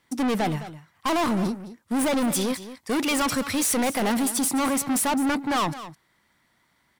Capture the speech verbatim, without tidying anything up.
de mes valeurs. Alors oui, vous allez me dire, toutes les entreprises se mettent à l'investissement responsable maintenant.